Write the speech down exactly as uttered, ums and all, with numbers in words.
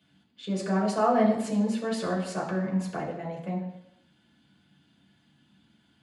She has got us all in, it seems, for a sort of supper in spite of anything.